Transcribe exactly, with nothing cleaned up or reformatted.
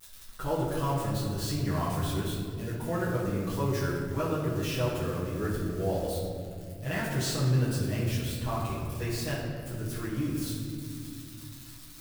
Called a conference of the senior officers in a corner of the enclosure well under the shelter of the earthen walls, and after some minutes of anxious talking, they sent for the three youths.